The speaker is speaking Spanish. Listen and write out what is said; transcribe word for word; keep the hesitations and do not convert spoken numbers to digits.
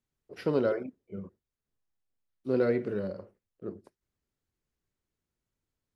Yo no la vi, pero, no la vi, pero, la- pero